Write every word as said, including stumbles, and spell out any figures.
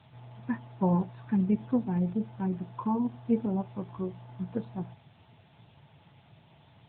Passports can be provided by the core developer group of the software.